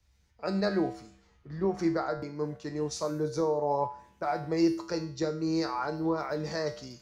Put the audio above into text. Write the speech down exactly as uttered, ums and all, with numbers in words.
عندنا لوفي. اللوفي بعد ممكن يوصل لزورو بعد ما يتقن جميع أنواع الهاكي.